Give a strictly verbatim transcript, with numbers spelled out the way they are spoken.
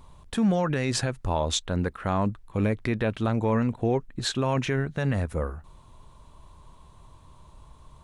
Two more days have passed and the crowd collected at Llangorren Court is larger than ever.